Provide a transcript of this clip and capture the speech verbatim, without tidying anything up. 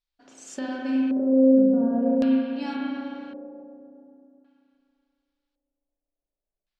सवितुर्वरेण्यम्